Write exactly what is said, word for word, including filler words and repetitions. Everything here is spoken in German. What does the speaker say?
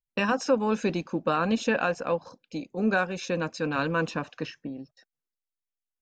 Er hat sowohl für die kubanische als auch die ungarische Nationalmannschaft gespielt.